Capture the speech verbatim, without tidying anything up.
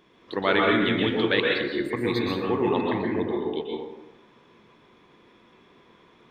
trovare vini molto vecchi che forniscono ancora un ottimo prodotto.